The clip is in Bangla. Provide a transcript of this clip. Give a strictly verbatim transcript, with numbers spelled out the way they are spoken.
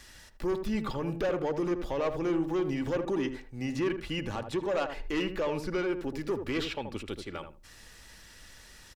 প্রতি ঘন্টার বদলে ফলাফলের উপরে নির্ভর করে নিজের ফি ধার্য করা এই কাউন্সিলরের প্রতি তো বেশ সন্তুষ্ট ছিলাম।